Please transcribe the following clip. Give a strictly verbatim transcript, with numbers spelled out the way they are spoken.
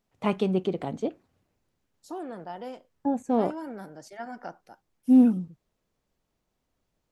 体験できる感じ。そうなんだ、あれそうそう台湾なんだ、知らなかった。うん